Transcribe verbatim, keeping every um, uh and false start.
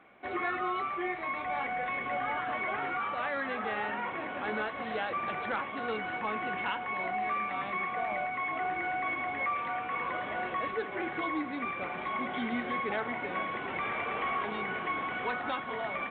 Siren again. I'm at the uh, Dracula's Haunted Castle here in Niagara Falls. This is a pretty cool museum. It's got spooky music and everything. I mean, what's not to love?